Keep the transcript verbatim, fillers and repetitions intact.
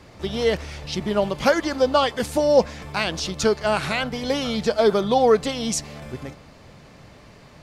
The year. She'd been on the podium the night before, and she took a handy lead over Laura Dees with